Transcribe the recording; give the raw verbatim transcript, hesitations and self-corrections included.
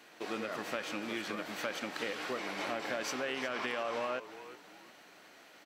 than the yeah, professional, using right. the professional kit. Equipment. Okay, so there you go, D I Y.